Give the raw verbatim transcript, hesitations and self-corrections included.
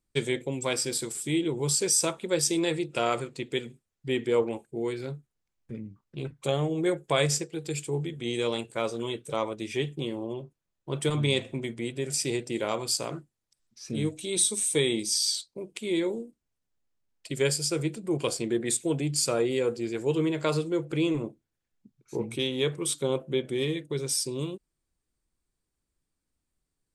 Você vê como vai ser seu filho, você sabe que vai ser inevitável, tipo, ele beber alguma coisa. Sim. Então, meu pai sempre testou bebida lá em casa, não entrava de jeito nenhum. Quando tinha um ambiente Uhum. com bebida, ele se retirava, sabe? E o Sim. que isso fez? Com que eu tivesse essa vida dupla, assim, bebia escondido, saía, eu dizia, vou dormir na casa do meu primo, porque Sim. ia para os cantos beber, coisa assim.